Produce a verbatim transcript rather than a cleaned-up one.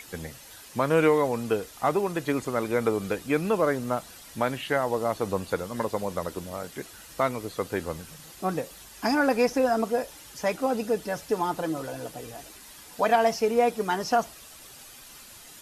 പിന്നെ മനോരോഗമുണ്ട്, അതുകൊണ്ട് ചികിത്സ നൽകേണ്ടതുണ്ട് എന്ന് പറയുന്ന മനുഷ്യാവകാശ ധ്വംസനം നമ്മുടെ സമൂഹത്തിൽ നടക്കുന്നതായിട്ട് താങ്കൾക്ക് ശ്രദ്ധയിൽ വന്നിട്ടുണ്ട്? ഉണ്ട്. അങ്ങനെയുള്ള കേസ് നമുക്ക് സൈക്കോളജിക്കൽ ടെസ്റ്റ് മാത്രമേ ഉള്ളൂ അതിനുള്ള പരിഹാരം. ഒരാളെ ശരിയാക്കി മനഃശാസ്ത്ര